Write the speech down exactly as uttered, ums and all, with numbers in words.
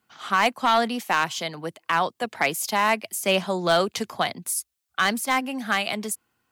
High quality fashion without the price tag. Say hello to Quince. I'm snagging high-end